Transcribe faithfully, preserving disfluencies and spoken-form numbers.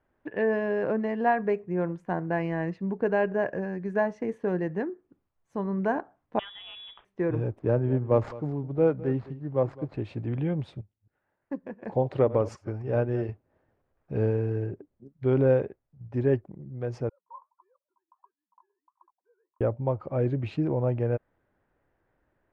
Eee, öneriler bekliyorum senden yani. Şimdi bu kadar da eee, güzel şey söyledim. Sonunda paylaşmak istiyorum. Evet, yani bir baskı bu, bu da değişik bir baskı çeşidi biliyor musun? Kontra baskı. Yani e, böyle direkt mesela yapmak ayrı bir şey. Ona genel